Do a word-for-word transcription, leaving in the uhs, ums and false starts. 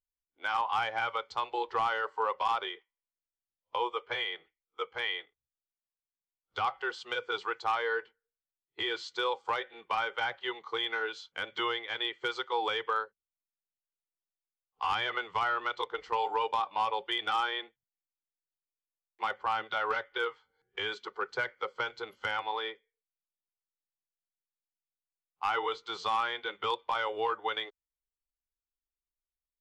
Now I have a tumble dryer for a body. Oh, the pain, the pain. Doctor Smith is retired. He is still frightened by vacuum cleaners and doing any physical labor. I am Environmental Control Robot Model B nine. My prime directive is to protect the Fenton family. I was designed and built by award-winning